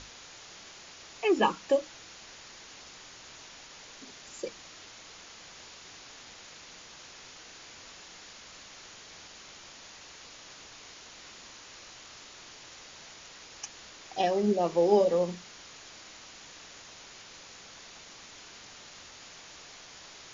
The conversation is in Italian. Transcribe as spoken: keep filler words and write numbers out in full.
Esatto. Sì. È un lavoro.